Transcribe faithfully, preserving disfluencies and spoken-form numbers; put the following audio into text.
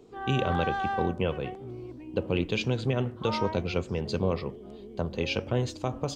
i Ameryki Południowej. Do politycznych zmian doszło także w Międzymorzu. Tamtejsze państwa